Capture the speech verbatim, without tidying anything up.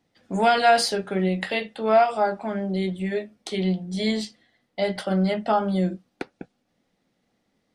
Voilà ce que les Crétois racontent des dieux qu'ils disent être nés parmi eux.